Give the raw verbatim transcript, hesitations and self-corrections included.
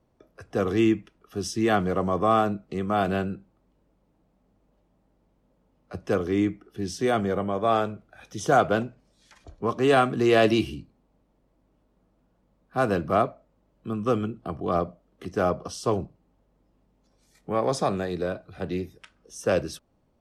الترغيب في صيام رمضان إيمانا، الترغيب في صيام رمضان احتسابا وقيام لياليه. هذا الباب من ضمن أبواب كتاب الصوم، ووصلنا إلى الحديث السادس.